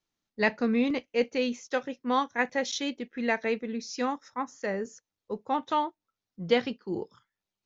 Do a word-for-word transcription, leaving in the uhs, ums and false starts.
La commune était historiquement rattachée depuis la Révolution française au canton d'Héricourt.